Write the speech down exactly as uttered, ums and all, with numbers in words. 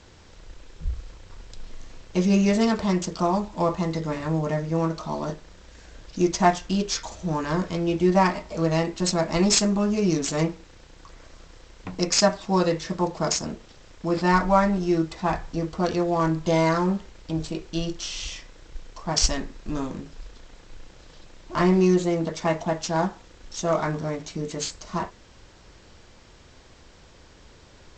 If you're using a pentacle or a pentagram or whatever you want to call it, you touch each corner, and you do that with just about any symbol you're using, except for the triple crescent. With that one, you touch, you put your wand down into each crescent moon. I'm using the triquetra, so I'm going to just touch